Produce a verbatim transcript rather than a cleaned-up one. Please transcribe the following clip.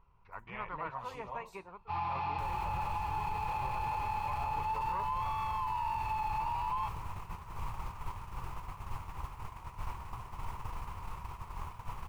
Que aquí no te la historia está en que nosotros...